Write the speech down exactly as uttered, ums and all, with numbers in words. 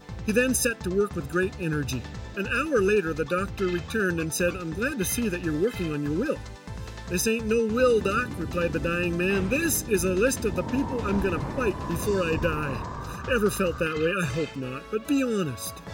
He then set to work with great energy. An hour later, the doctor returned and said, "I'm glad to see that you're working on your will." "This ain't no will, Doc," replied the dying man. "This is a list of the people I'm going to fight before I die." Ever felt that way? I hope not, but be honest.